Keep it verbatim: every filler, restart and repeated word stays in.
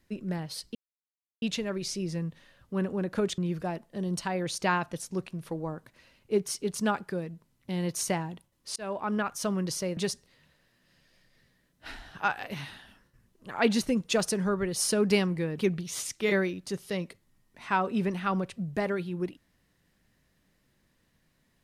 mess each and every season. When when a coach, you've got an entire staff that's looking for work, it's it's not good and it's sad. So I'm not someone to say just. I I just think Justin Herbert is so damn good. It'd be scary to think how even how much better he would